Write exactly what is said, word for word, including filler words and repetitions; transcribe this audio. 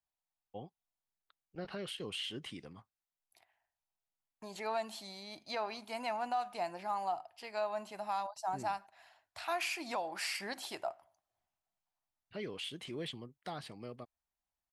哦，那它又是有实体的吗？你这个问题有一点点问到点子上了。这个问题的话，我想一嗯，下，它是有实体的。它有实体，为什么大小没有办法？